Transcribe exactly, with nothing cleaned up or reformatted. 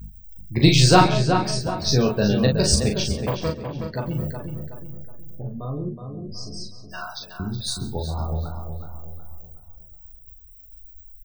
Když Zach spatřil ten nebezpečný kabinet, pomalu se svinářem vstupoval.